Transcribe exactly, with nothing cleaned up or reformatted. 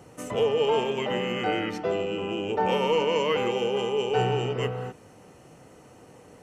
солнышку поем.